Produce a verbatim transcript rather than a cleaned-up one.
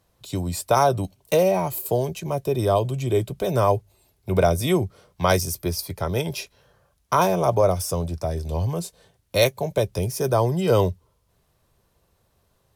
que o Estado é a fonte material do direito penal. No Brasil, mais especificamente, a elaboração de tais normas é competência da União.